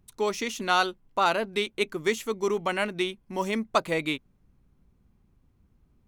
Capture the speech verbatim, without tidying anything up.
ਕੋਸ਼ਿਸ਼ ਨਾਲ ਭਾਰਤ ਦੀ ਇਕ ਵਿਸ਼ਵ ਗੁਰੂ ਬਣਨ ਦੀ ਮੁਹਿੰਮ ਭਖੇਗੀ।